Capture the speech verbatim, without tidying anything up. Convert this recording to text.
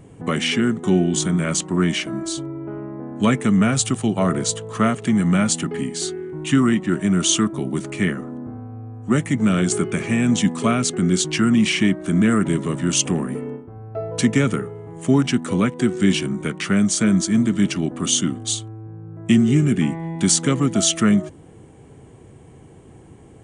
by shared goals and aspirations. Like a masterful artist crafting a masterpiece, curate your inner circle with care. Recognize that the hands you clasp in this journey shape the narrative of your story. Together, forge a collective vision that transcends individual pursuits. In unity, discover the strength